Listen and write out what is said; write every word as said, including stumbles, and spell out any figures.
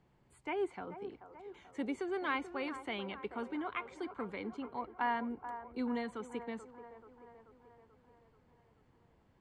stays healthy. So this is a nice way of saying it, because we're not actually preventing um, illness or sickness.